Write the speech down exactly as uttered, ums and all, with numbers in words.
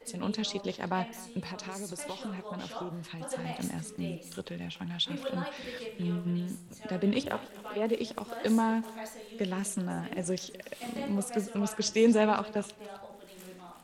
Bisschen unterschiedlich, aber ein paar Tage bis Wochen hat man auf jeden Fall Zeit im ersten Drittel der Schwangerschaft. Und mm, da bin ich auch, werde ich auch immer gelassener. Also ich äh, muss, ges- muss gestehen selber auch, dass